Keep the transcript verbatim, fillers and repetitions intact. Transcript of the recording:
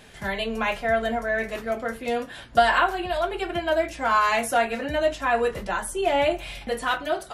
turning my Carolyn Herrera Good Girl perfume, but I was like, you know, let me give it another try. So I give it another try with Dossier. The top notes